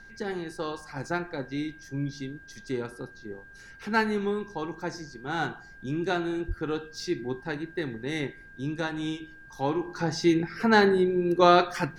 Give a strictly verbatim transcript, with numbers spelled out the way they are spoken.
일 장에서 사 장까지 중심 주제였었지요. 하나님은 거룩하시지만 인간은 그렇지 못하기 때문에 인간이 거룩하신 하나님과 같은